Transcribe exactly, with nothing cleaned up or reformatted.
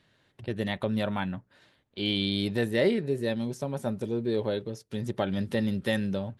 que tenía con mi hermano. Y desde ahí, desde ahí me gustan bastante los videojuegos, principalmente Nintendo.